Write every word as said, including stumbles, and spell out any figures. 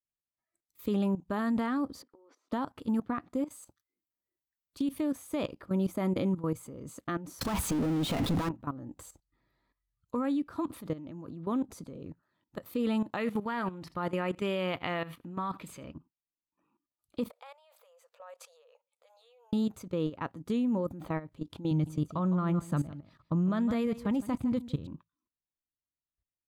Feeling burned out or stuck in your practice? Do you feel sick when you send invoices and sweaty when you check your bank balance? Or are you confident in what you want to do, but feeling overwhelmed by the idea of marketing? If any of these apply to you, then you need to be at the Do More Than Therapy Community Online Summit on Monday the twenty-second of June.